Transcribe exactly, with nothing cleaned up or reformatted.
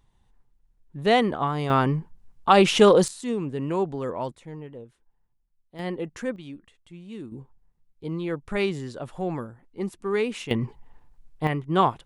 Then, Ion, I shall assume the nobler alternative, and attribute to you, in your praises of Homer, inspiration, and not